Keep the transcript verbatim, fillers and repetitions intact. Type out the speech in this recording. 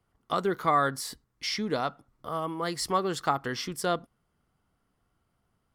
other cards shoot up, um, like Smuggler's Copter shoots up